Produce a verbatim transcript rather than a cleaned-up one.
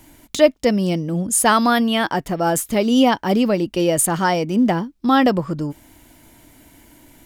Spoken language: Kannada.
ವಿಟ್ರೆಕ್ಟಮಿಯನ್ನು ಸಾಮಾನ್ಯ ಅಥವಾ ಸ್ಥಳೀಯ ಅರಿವಳಿಕೆಯ ಸಹಾಯದಿಂದ ಮಾಡಬಹುದು.